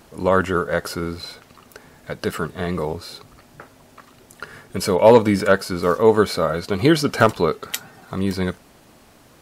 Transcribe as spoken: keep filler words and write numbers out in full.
larger x's at different angles. And so all of these x's are oversized. And here's the template. I'm using a